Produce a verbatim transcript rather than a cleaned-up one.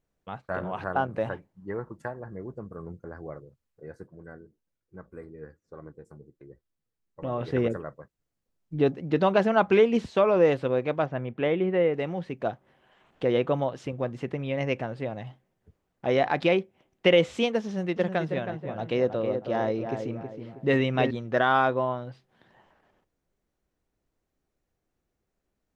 Más, O sea, tengo no- o sea, o bastante. sea, llego a escucharlas, me gustan, pero nunca las guardo. Yo soy como una, una playlist solamente de esa música y ya. O cuando No, quiero sí. escucharla, pues. Yo, yo tengo que hacer una playlist solo de eso, porque ¿qué pasa? Mi playlist de, de música, que ahí hay como cincuenta y siete millones de canciones. Ahí- aquí hay trescientas sesenta y tres canciones. Bueno, aquí hay de todo. Aquí hay que sí, desde Imagine Dragons.